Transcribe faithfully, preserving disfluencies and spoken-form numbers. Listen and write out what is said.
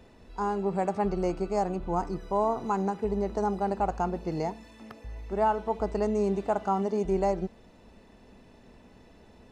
ആ ഗുഹയുടെ ഫ്രണ്ടിലേക്കൊക്കെ ഇറങ്ങിപ്പോവാം. ഇപ്പോൾ മണ്ണൊക്കെ ഇടിഞ്ഞിട്ട് നമുക്കത് കടക്കാൻ പറ്റില്ല. ഒരാൾ പൊക്കത്തിൽ നീന്തി കടക്കാവുന്ന രീതിയിലായിരുന്നു.